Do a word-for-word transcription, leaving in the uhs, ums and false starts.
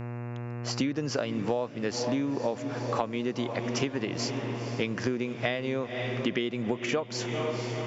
Students are involved in a slew of community activities, including annual debating workshops,